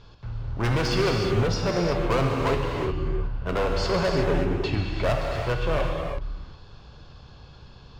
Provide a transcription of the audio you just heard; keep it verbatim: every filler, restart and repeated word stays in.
We miss you and we miss having a friend fight for you, and I'm so happy that you two got to catch up.